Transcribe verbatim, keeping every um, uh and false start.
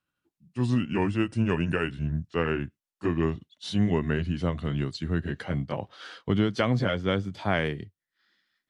就是有一些听友应该已经在各个新闻媒体上可能有机会可以看到。我觉得讲起来实在是太